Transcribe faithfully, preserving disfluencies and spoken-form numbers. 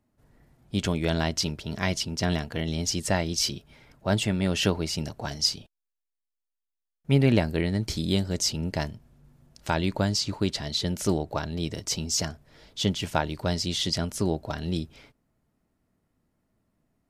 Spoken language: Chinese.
一种原来仅凭爱情将两个人联系在一起，完全没有社会性的关系。面对两个人的体验和情感，法律关系会产生自我管理的倾向，甚至法律关系是将自我管理